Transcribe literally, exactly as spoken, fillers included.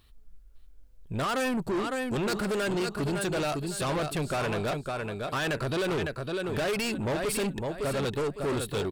నారాయణకు ఉన్న కథనాన్ని కుదించగల సామర్థ్యం కారణంగా కారణంగా ఆయన కథలను కథలను గైడీ మౌపసంట్ కథలతో పోలుస్తారు.